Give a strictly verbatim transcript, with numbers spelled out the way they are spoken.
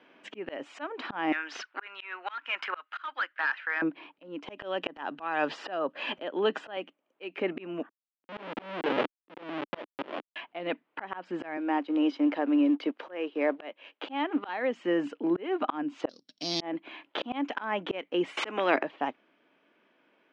ask you this. Sometimes when you walk into a public bathroom and you take a look at that bar of soap, it looks like it could be more. And it perhaps is our imagination coming into play here, but can viruses live on soap? And can't I get a similar effect?